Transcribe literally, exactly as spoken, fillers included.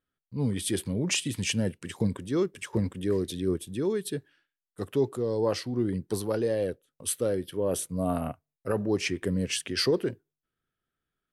Ну, естественно, учитесь, начинаете потихоньку делать, потихоньку делаете, делаете, делаете. Как только ваш уровень позволяет ставить вас на рабочие коммерческие шоты,